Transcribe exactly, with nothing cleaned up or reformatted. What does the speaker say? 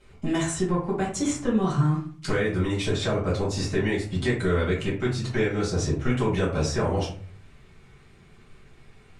Merci beaucoup, Baptiste Morin. Oui, Dominique Schelcher, le patron de Système U, expliquait qu'avec les petites P M E, ça s'est plutôt bien passé. En revanche,